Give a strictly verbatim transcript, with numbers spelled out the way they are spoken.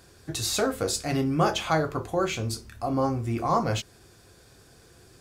to surface and in much higher proportions among the Amish.